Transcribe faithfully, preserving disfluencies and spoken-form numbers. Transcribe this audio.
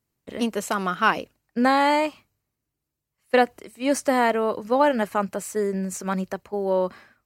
inte samma high. Nej. För att just det här att vara den här fantasin som man hittar på och,